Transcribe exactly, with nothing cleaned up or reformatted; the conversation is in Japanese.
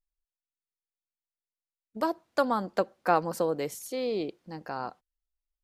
バットマンとかもそうですし、なんか